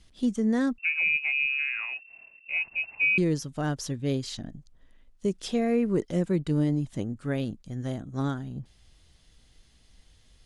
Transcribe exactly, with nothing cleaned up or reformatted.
He did not years of observation that Carrie would ever do anything great in that line.